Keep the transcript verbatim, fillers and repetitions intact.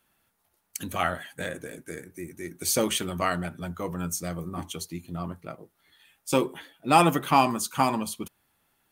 envir the, the, the, the, the social, environmental and governance level, not just economic level. So a lot of economists, economists would